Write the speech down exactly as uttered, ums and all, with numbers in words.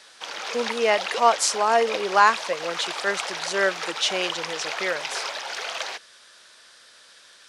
whom he had caught slyly laughing when she first observed the change in his appearance.